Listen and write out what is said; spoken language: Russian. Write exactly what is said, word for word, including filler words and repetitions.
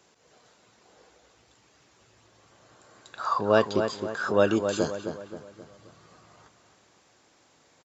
Хватит хвалиться.